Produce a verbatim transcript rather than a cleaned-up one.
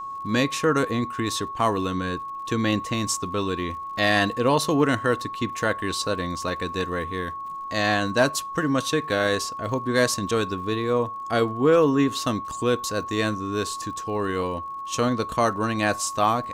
Make sure to increase your power limit to maintain stability. And it also wouldn't hurt to keep track of your settings like I did right here. And that's pretty much it, guys. I hope you guys enjoyed the video. I will leave some clips at the end of this tutorial showing the card running at stock